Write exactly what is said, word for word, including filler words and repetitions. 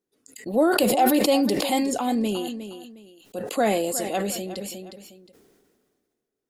Work if everything depends on me, but pray as if everything depends.